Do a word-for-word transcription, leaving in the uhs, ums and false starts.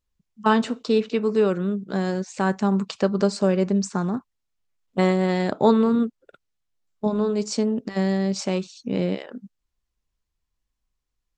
Ben çok keyifli buluyorum. Ee, zaten bu kitabı da söyledim sana. Ee, onun onun için e, şey e,